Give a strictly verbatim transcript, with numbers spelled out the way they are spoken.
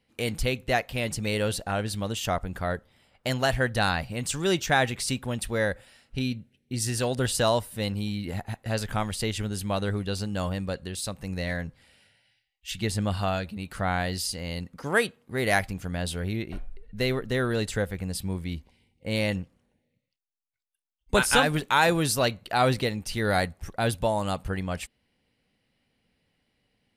and take that can of tomatoes out of his mother's shopping cart and let her die. And it's a really tragic sequence where he he's his older self and he ha- has a conversation with his mother who doesn't know him, but there's something there, and she gives him a hug and he cries. And great, great acting from Ezra. He they were they were really terrific in this movie. And but some- I, I was I was like I was getting teary-eyed. I was balling up pretty much.